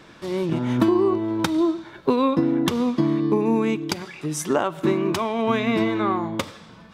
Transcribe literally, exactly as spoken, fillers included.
Ooh, ooh, ooh, ooh, ooh, we got this love thing going on.